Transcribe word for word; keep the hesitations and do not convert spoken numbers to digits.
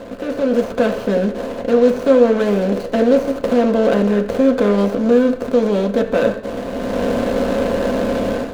After some discussion, it was so arranged, and Missus Campbell and her two girls moved to the Little Dipper.